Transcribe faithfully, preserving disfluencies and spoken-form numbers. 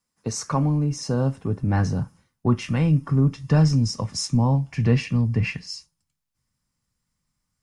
is commonly served with meze, which may include dozens of small traditional dishes.